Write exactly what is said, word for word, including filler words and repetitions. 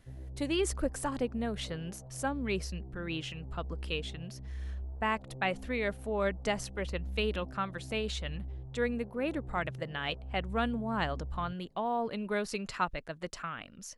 To these quixotic notions, some recent Parisian publications, backed by three or four desperate and fatal conversation, during the greater part of the night had run wild upon the all-engrossing topic of the times.